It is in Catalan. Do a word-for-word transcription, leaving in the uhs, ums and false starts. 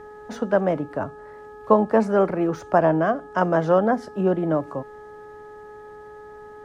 A Sud-amèrica: conques dels rius Paranà, Amazones i Orinoco.